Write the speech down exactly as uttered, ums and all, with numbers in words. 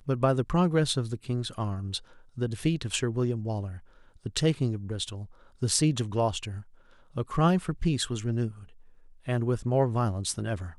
But by the progress of the king's arms, the defeat of Sir William Waller, the taking of Bristol, the siege of Gloucester, a cry for peace was renewed, and with more violence than ever.